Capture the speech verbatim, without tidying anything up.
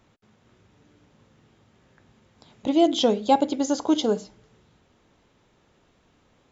привет джой я по тебе соскучилась